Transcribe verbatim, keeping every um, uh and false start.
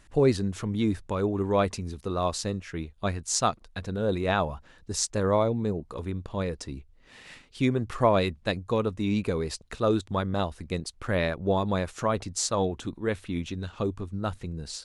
Poisoned from youth by all the writings of the last century, I had sucked at an early hour the sterile milk of impiety. Human pride, that god of the egoist, closed my mouth against prayer, while my affrighted soul took refuge in the hope of nothingness.